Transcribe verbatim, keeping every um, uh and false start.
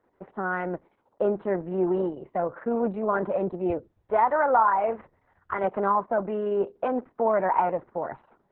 lifetime interviewee. So who would you want to interview, dead or alive? And it can also be in sport or out of sport.